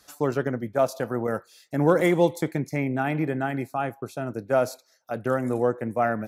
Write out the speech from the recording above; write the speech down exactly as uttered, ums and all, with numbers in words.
floors are going to be dust everywhere. And we're able to contain ninety to ninety-five percent of the dust uh, during the work environment.